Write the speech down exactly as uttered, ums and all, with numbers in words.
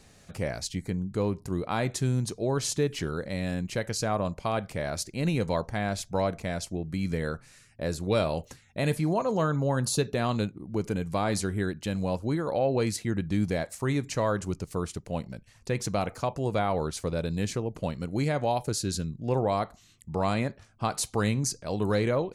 podcast. You can go through iTunes or Stitcher and check us out on podcast. Any of our past broadcasts will be there as well. And if you want to learn more and sit down to, with an advisor here at Gen Wealth, we are always here to do that free of charge with the first appointment. It takes about a couple of hours for that initial appointment. We have offices in Little Rock, Bryant, Hot Springs, El Dorado,